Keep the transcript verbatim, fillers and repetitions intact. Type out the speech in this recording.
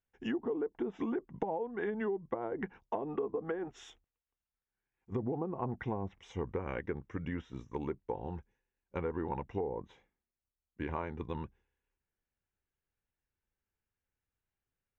Eucalyptus lip balm in your bag under the mints." The woman unclasps her bag and produces the lip balm, and everyone applauds. Behind them,